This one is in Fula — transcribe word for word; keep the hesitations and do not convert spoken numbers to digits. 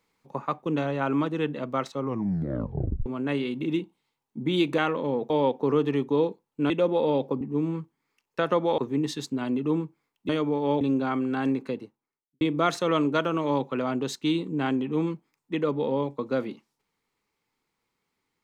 ko hakkunde Real Madrid e Barcelona mo nayi e ɗiɗi biigal o ko Rodrigo nayiɗoɓo o ko ɗum tatoɓo o Vinicius nani ɗum nayoɓo o Lingam nani kadi bi Barcelona gadano o ko Lewandowski nani ɗum ɗiɗoɓo o ko Gavi.